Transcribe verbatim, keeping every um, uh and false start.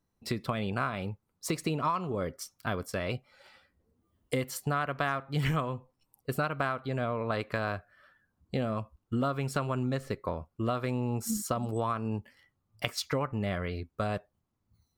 to twenty-nine, sixteen onwards, I would say, it's not about, you know, it's not about, you know, like, uh, you know, loving someone mythical, loving someone extraordinary, but